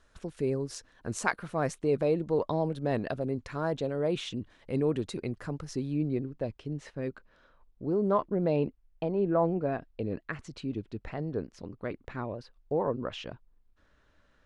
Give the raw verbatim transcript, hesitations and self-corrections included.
battlefields and sacrificed the available armed men of an entire generation in order to encompass a union with their kinsfolk, will not remain any longer in an attitude of dependence on the great powers or on Russia.